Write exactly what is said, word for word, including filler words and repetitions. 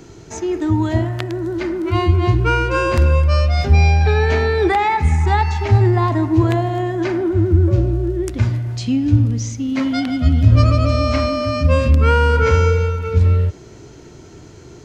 See the world, mm, there's such a lot of world to see.